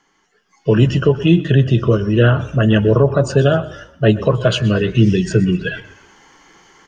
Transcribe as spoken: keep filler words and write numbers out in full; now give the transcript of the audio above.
Politikoki kritikoak dira, baina borrokatzera baikortasunarekin deitzen dute.